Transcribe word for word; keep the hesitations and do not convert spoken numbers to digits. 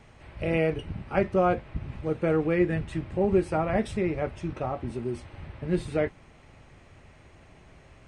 And I thought, what better way than to pull this out. I actually have two copies of this, and this is actually